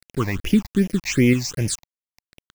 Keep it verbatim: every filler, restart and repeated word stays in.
where they peeked through the trees and